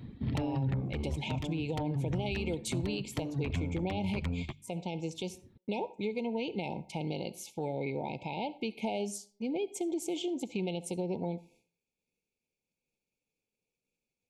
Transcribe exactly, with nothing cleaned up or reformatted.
Um, it doesn't have to be going for the night or two weeks. That's way too dramatic. Sometimes it's just, nope, you're going to wait now ten minutes for your iPad because you made some decisions a few minutes ago that weren't